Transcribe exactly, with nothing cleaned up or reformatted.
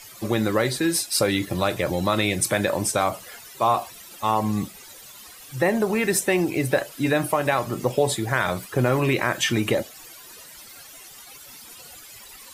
win the races, so you can like get more money and spend it on stuff. But um, then the weirdest thing is that you then find out that the horse you have can only actually get